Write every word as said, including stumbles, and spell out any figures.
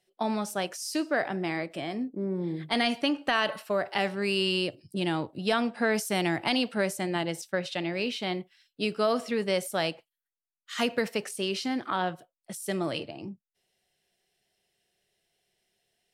almost like super American. Mm. And I think that for every, you know, young person or any person that is first generation, you go through this like hyperfixation of assimilating.